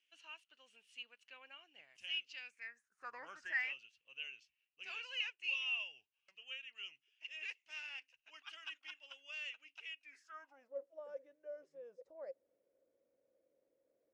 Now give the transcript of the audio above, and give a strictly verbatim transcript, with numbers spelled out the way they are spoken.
those hospitals and see what's going on there. Saint Joseph's. So there's the tank. Saint Joseph's. Oh, there it is. Look totally at this. Empty. Whoa. The waiting room. It's packed. We're turning people away. We can't do surgeries. We're flying in nurses. Tour it.